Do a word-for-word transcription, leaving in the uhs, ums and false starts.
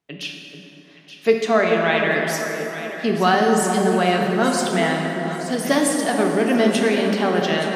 Victorian writers. He was, in the way of most men, possessed of a rudimentary intelligence.